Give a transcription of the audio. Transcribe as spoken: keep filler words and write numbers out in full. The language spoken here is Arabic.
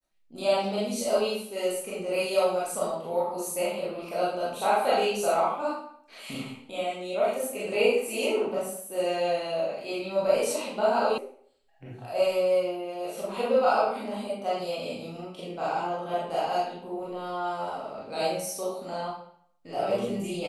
يعني ما ليش أوي في إسكندرية ومرسى مطروح والساحل والكلام ده، مش عارفة ليه بصراحة. يعني رحت اسكندرية كتير بس آه، يعني ما بقيتش أحبها أوي. آه، فبحب بقى أروح الناحية التانية، يعني ممكن بقى الغردقة، الجونة، العين السخنة، الأماكن دي.